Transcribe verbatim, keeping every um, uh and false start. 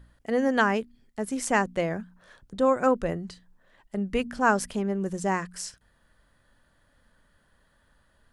And in the night, as he sat there, the door opened, and Big Klaus came in with his axe.